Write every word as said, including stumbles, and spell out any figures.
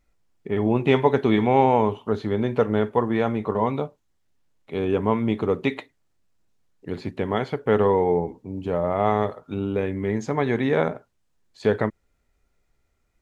Eh, hubo un tiempo que estuvimos recibiendo internet por vía microondas, que llaman MikroTik, el sistema ese, pero ya la inmensa mayoría se ha cambiado.